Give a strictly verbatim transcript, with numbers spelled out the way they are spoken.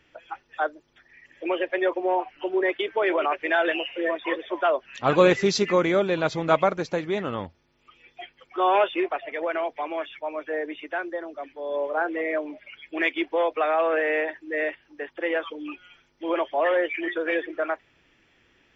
a, a, hemos defendido como, como un equipo y bueno, al final hemos podido conseguir el resultado. ¿Algo de físico, Oriol, en la segunda parte? ¿Estáis bien o no? No, sí, pasa que bueno, jugamos, jugamos de visitante en un campo grande, un, un equipo plagado de, de, de estrellas, un, muy buenos jugadores, muchos de ellos internacionales.